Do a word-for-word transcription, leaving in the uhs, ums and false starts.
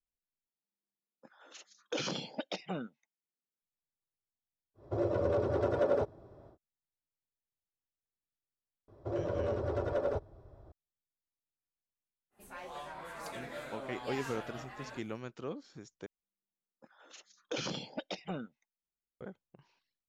Ok, oye, pero trescientos kilómetros, este...